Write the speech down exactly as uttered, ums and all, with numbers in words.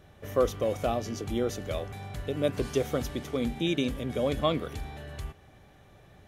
First bow thousands of years ago, it meant the difference between eating and going hungry.